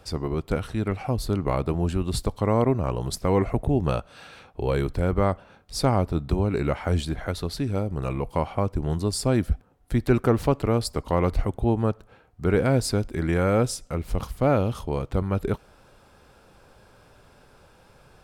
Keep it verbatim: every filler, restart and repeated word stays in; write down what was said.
سبب التأخير الحاصل بعدم وجود استقرار على مستوى الحكومة، ويتابع سعة الدول إلى حشد حصصها من اللقاحات منذ الصيف. في تلك الفترة استقالت حكومة برئاسة إلياس الفخفاخ، وتمت